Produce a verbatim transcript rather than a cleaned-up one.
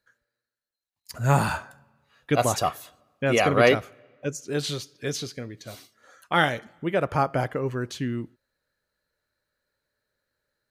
Ah, good That's luck. tough. Yeah, it's yeah, gonna be right? tough. It's it's just it's just gonna be tough. All right, we got to pop back over to